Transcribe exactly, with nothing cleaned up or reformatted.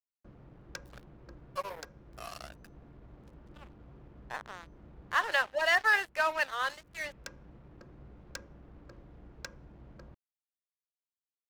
Oh, God. I don't know. Whatever is going on this year is